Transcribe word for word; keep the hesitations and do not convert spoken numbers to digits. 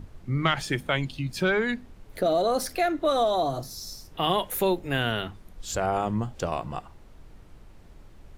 Massive thank you to Carlos Campos, Art Faulkner, Sam Dharma,